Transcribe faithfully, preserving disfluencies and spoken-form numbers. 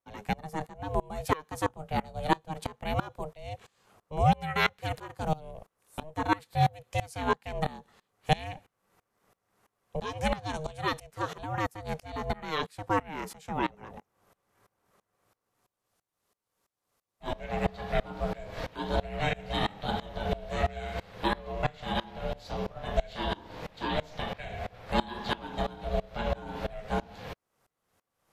मला केंद्र सरकारनं मुंबईच्या आकाशापोटी आणि गुजरातवरच्या प्रेमापोटी मूळ निर्णयात फेरफार करून आंतरराष्ट्रीय वित्तीय सेवा केंद्र हे गांधीनगर गुजरात इथं हलवण्याचा घेतलेला निर्णय आक्षेपार्ह आहे असं शेवाळे म्हणाले.